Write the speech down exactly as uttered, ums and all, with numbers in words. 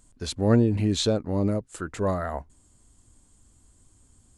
This morning he sent one up for trial.